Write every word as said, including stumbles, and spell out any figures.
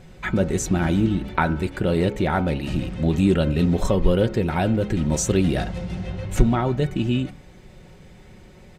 أحمد إسماعيل عن ذكريات عمله مديرا للمخابرات العامة المصرية ثم عودته